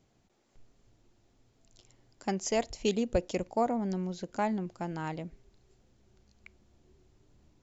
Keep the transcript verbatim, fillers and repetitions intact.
концерт филиппа киркорова на музыкальном канале